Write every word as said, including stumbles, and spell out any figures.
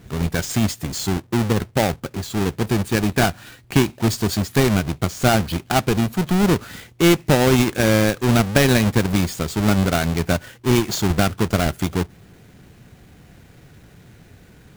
con i tassisti su Uber Pop e sulle potenzialità che questo sistema di passaggi ha per il futuro, e poi eh, una bella intervista sull'andrangheta e sul narcotraffico